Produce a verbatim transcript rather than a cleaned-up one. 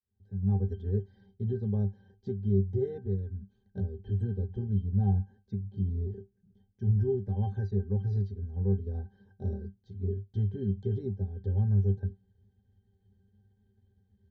나버들 이제도 막 저기 대배 두두다 두비나 저기 중주 다와카세 로카세 지금 나로리아 저기 제주 게리다 자와나조탄